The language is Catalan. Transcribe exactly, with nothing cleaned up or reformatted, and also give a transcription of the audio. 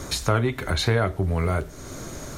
Històric a ser acumulat.